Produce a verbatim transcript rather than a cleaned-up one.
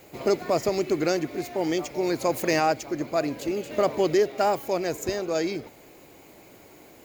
Preocupação muito grande, principalmente com o lençol freático de Parintins, para poder estar fornecendo aí